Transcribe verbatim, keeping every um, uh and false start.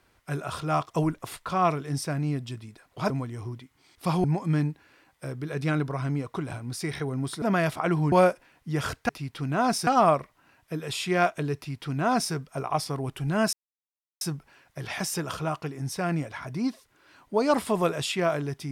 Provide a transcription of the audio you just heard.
الأخلاق أو الأفكار الإنسانية الجديدة، وهذا هو اليهودي. فهو مؤمن بالأديان الإبراهيمية كلها، المسيحي والمسلم، ما يفعله ويختار تناسب الأشياء التي تناسب العصر وتناسب الحس الأخلاقي الإنساني الحديث، ويرفض الأشياء التي